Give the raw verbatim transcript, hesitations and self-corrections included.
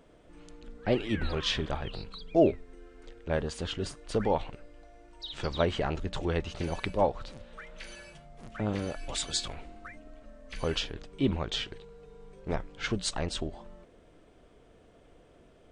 Ein Ebenholzschild erhalten. Oh, leider ist der Schlüssel zerbrochen. Für welche andere Truhe hätte ich den auch gebraucht? Äh, Ausrüstung. Holzschild. Ebenholzschild. Ja, Schutz eins hoch.